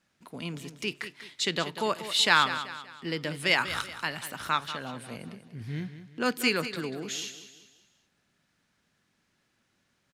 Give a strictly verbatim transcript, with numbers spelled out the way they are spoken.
קרואים זה תיק, שדרכו אפשר לדווח על השכר של העובד, להוציא לו תלוש,